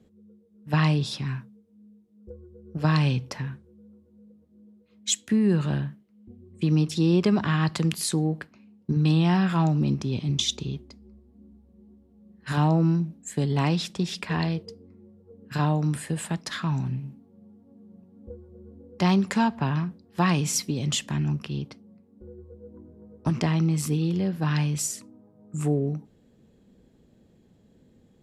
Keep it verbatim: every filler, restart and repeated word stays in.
weicher, weiter. Spüre, wie mit jedem Atemzug mehr Raum in dir entsteht. Raum für Leichtigkeit, Raum für Vertrauen. Dein Körper weiß, wie Entspannung geht. Und deine Seele weiß, wo